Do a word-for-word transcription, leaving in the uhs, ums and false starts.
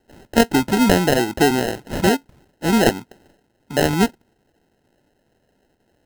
Các triệu chứng ban đầu thường là sốt, ớn lạnh, đau nhức,